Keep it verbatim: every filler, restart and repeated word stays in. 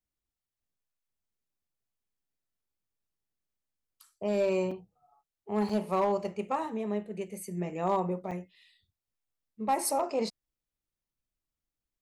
É, uma revolta, tipo, ah, minha mãe podia ter sido melhor, meu pai. Mas só que eles